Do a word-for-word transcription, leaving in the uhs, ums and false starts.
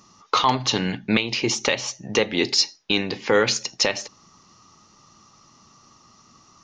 Compton made his Test debut in the first Test.